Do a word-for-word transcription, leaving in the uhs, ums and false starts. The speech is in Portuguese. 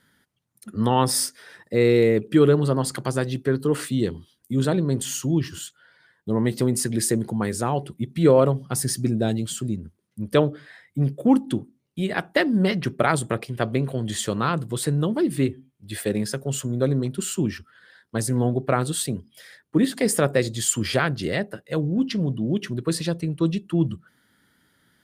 nós é, pioramos a nossa capacidade de hipertrofia. E os alimentos sujos, normalmente têm um índice glicêmico mais alto e pioram a sensibilidade à insulina. Então, em curto e até médio prazo, para quem está bem condicionado, você não vai ver diferença consumindo alimento sujo, mas em longo prazo sim. Por isso que a estratégia de sujar a dieta é o último do último, depois você já tentou de tudo.